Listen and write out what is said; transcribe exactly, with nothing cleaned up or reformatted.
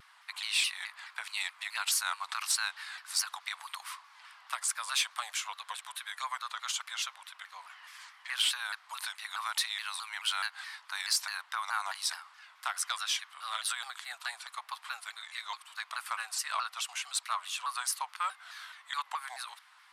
Jakiejś pewnie biegaczce, amatorce w zakupie butów. Tak, zgadza się, pani przyszła dobrać buty biegowe, do tego jeszcze pierwsze buty biegowe. Pierwsze buty biegowe, czyli rozumiem, że to jest pełna analiza. Tak, zgadza się. Analizujemy klienta nie tylko pod względem jego tutaj preferencji, ale też musimy sprawdzić rodzaj stopy i odpowiedni